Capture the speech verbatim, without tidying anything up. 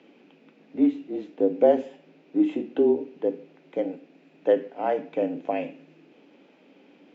This is the best Risotto that can that I can find